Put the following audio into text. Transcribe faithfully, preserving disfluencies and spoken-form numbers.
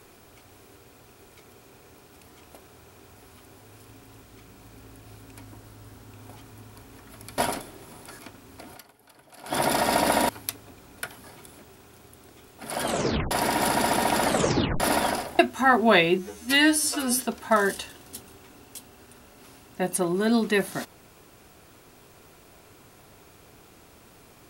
Part way, this is the part that's a little different.